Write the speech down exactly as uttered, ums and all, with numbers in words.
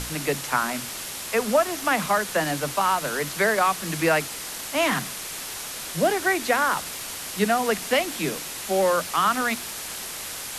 a good time. It, what is my heart then as a father? It's very often to be like, man, what a great job. You know, like, thank you for honoring